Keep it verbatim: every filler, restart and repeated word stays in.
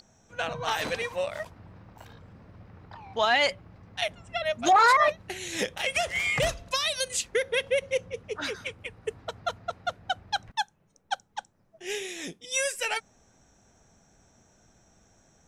I'm not alive anymore. What? I just got hit by what? the tree. I got hit by the tree. You said I'm